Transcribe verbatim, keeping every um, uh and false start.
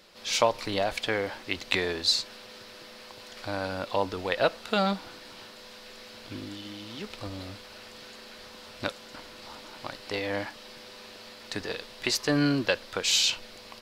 shortly after it goes uh, all the way up. Uh, yep. Uh, no, right there to the piston that push